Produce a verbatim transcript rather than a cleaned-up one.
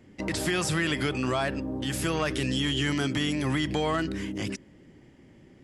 It feels really good and right. You feel like a new human being reborn.